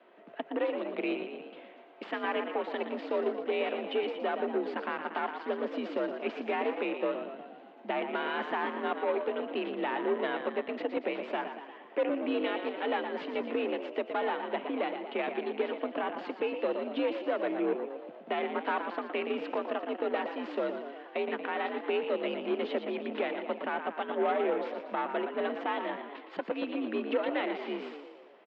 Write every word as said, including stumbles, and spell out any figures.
at Draymond Green. Isa nga rin po sa naging solid player ng G S W sa kakatapos lang na season ay si Gary Payton. Dahil maaasahan nga po ito ng team lalo na pagdating sa depensa. Pero hindi natin alam na sina Green at Steph pa lang dahilan kaya binigyan ng kontrata si Payton ng G S W. Dahil matapos ang ten days contract nito last season ay nakala ni Payton na hindi na siya bibigyan ng kontrata pa ng Warriors at babalik na lang sana sa pagiging video analysis.